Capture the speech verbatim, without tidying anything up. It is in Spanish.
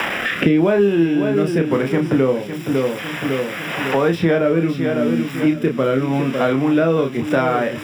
Que igual, igual no sé, por ejemplo, ejemplo podés llegar a ver un, irte para algún, algún lado que está